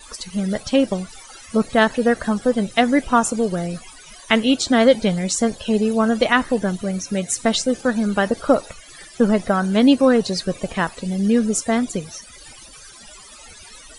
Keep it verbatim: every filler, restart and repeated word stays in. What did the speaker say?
to him at table, looked after their comfort in every possible way, and each night at dinner sent Katy one of the apple dumplings made specially for him by the cook, who had gone many voyages with the captain and knew his fancies.